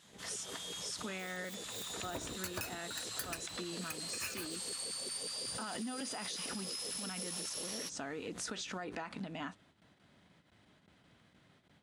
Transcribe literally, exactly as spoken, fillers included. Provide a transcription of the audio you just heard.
x squared plus three x plus b minus c. Uh, notice actually we, when I did the squared, sorry, it switched right back into math.